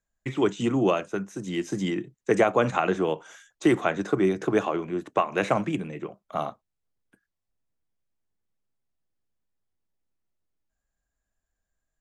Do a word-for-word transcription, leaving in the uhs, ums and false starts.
做记录啊，自自己自己在家观察的时候，这款是特别特别好用，就是绑在上臂的那种啊。